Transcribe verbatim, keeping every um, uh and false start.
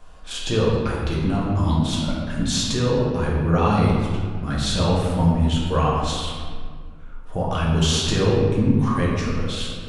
Still I did not answer, and still I writhed myself from his grasp, for I was still incredulous.